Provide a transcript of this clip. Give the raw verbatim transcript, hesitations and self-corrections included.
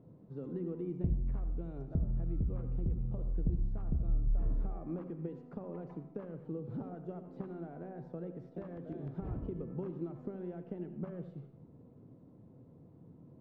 It's illegal, these ain't cop guns. Heavy blood, can't get posted cause we shot some. Shots hard, make a bitch cold like some Theraflu. Hard drop ten on that ass so they can stare at you. Hard keep it bougie, not friendly, I can't embarrass you.